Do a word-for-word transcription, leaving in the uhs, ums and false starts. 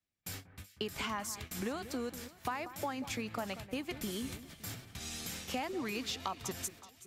It has Bluetooth five point three connectivity, can reach up to